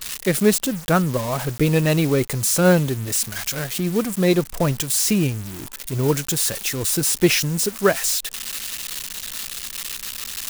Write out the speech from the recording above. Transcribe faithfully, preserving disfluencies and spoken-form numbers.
If Mister Dunbar had been in any way concerned in this matter, he would have made a point of seeing you, in order to set your suspicions at rest.